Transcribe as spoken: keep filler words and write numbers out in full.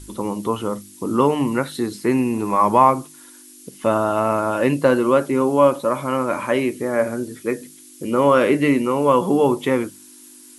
وتمنتاشر كلهم نفس السن مع بعض. فانت دلوقتي هو بصراحة انا احيي فيها هانز فليك ان هو قدر ان هو هو وتشافي